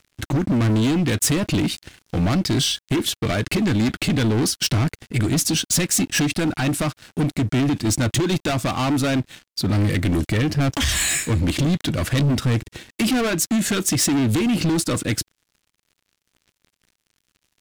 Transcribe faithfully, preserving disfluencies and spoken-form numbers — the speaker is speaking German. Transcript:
mit guten Manieren, der zärtlich, romantisch, hilfsbereit, kinderlieb, kinderlos, stark, egoistisch, sexy, schüchtern, einfach und gebildet ist. Natürlich darf er arm sein, solange er genug Geld hat und mich liebt und auf Händen trägt. Ich habe als Ü vierzig Single wenig Lust auf Ex